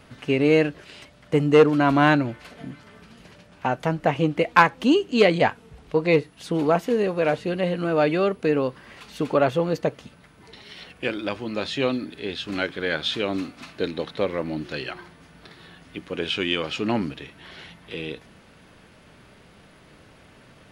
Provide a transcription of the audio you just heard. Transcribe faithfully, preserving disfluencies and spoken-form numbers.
querer tender una mano a tanta gente aquí y allá, porque su base de operaciones es en Nueva York, pero su corazón está aquí. La fundación es una creación del doctor Ramón Tallá y por eso lleva su nombre. Eh,